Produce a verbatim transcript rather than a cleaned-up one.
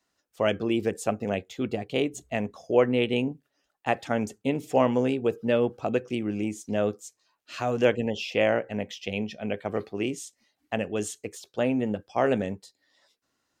for, I believe it's something like two decades, and coordinating at times informally with no publicly released notes how they're going to share and exchange undercover police. And it was explained in the parliament